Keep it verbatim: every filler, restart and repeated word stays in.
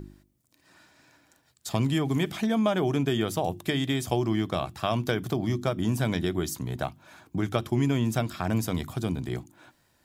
전기요금이 팔 년 만에 오른 데 이어서 업계 일 위 서울우유가 다음 달부터 우유값 인상을 예고했습니다. 물가 도미노 인상 가능성이 커졌는데요.